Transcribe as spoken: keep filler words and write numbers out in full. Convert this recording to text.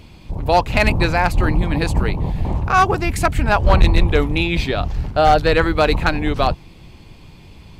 volcanic disaster in human history, uh, with the exception of that one in Indonesia uh, that everybody kind of knew about.